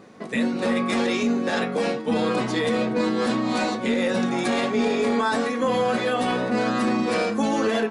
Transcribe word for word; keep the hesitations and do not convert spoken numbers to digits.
Tendré que brindar con ponche el día de mi matrimonio.